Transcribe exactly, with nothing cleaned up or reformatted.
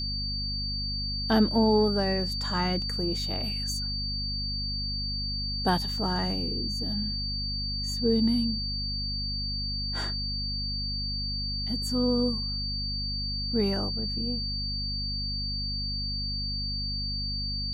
I'm all those tired cliches. Butterflies and swooning. It's all real with you.